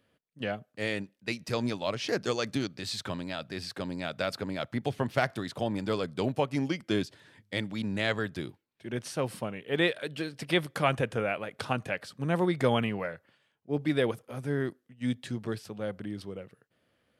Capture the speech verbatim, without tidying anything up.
Yeah. And they tell me a lot of shit. They're like, dude, this is coming out. This is coming out. That's coming out. People from factories call me and they're like, don't fucking leak this. And we never do. Dude, it's so funny. It, it just to give content to that, like context, whenever we go anywhere, we'll be there with other YouTubers, celebrities, whatever.